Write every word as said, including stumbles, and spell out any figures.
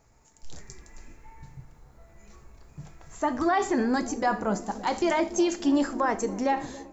Согласен, но тебя просто оперативки не хватит для